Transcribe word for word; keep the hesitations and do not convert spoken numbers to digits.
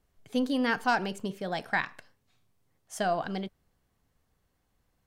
Thinking that thought makes me feel like crap. So I'm going to